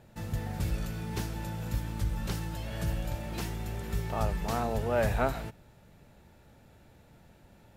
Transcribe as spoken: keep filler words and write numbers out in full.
About a mile away, huh?